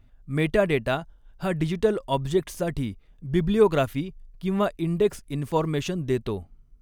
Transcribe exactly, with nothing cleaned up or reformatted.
Metadata हा digital ऑब्जेक्ट्ससाठी bibliography किंवा index information देतो.